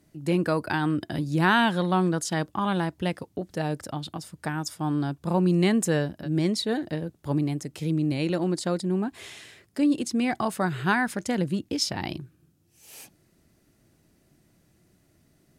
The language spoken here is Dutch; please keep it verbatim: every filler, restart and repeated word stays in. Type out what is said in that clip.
Ik denk ook aan uh, jarenlang dat zij op allerlei plekken opduikt als advocaat van uh, prominente uh, mensen, uh, prominente criminelen om het zo te noemen. Kun je iets meer over haar vertellen? Wie is zij?